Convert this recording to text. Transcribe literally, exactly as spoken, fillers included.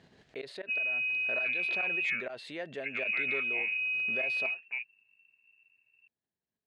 ਇਸੇ ਤਰ੍ਹਾਂ ਰਾਜਸਥਾਨ ਵਿੱਚ ਗ੍ਰਾਸੀਆ ਜਨਜਾਤੀ ਦੇ ਲੋਕ ਵੈਸਾਖ